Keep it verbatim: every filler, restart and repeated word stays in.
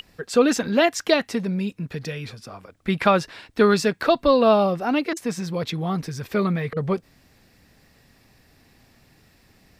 So listen, let's get to the meat and potatoes of it, because there was a couple of, and I guess this is what you want as a filmmaker, but